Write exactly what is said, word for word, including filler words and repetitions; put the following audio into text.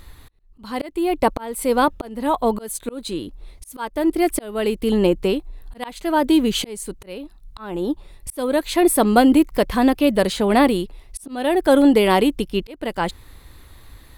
भारतीय टपाल सेवा पंधरा ऑगस्ट रोजी स्वातंत्र्य चळवळीतील नेते, राष्ट्रवादी विषयसूत्रे आणि संरक्षण संबंधित कथानके दर्शवणारी स्मरण करून देणारी तिकिटे प्रकाशित